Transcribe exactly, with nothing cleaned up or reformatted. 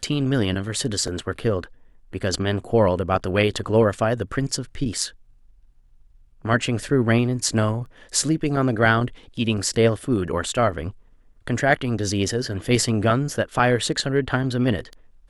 fifteen million of her citizens were killed because men quarreled about the way to glorify the Prince of Peace. Marching through rain and snow, sleeping on the ground, eating stale food or starving, contracting diseases and facing guns that fire six hundred times a minute,